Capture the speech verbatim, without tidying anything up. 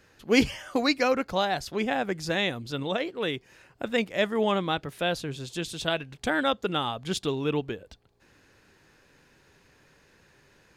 We we go to class. We have exams. And lately, I think every one of my professors has just decided to turn up the knob just a little bit.